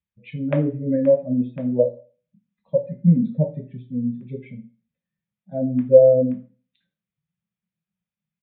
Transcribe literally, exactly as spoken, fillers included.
Many of you may not understand what Coptic means. Coptic just means Egyptian. And um,